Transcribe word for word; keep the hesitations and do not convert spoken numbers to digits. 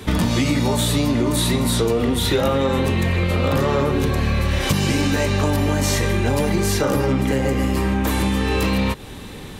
Vivo sin luz, sin solución. Dime cómo es el horizonte.